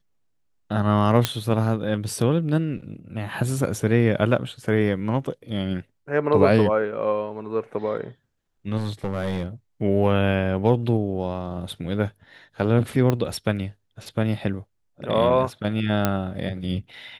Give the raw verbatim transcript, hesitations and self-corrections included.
انا ما اعرفش بصراحه، بس هو لبنان يعني حاسسها اثريه، آه لا مش اثريه، مناطق يعني هي مناظر طبيعيه. طبيعية، اه مناظر طبيعية. مناطق طبيعيه. وبرضه آه، اسمه ايه ده، خلي بالك في برضه اسبانيا. اسبانيا حلوه يعني، اه اسبانيا يعني